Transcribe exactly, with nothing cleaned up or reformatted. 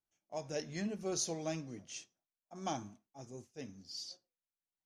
of that universal language, among other things.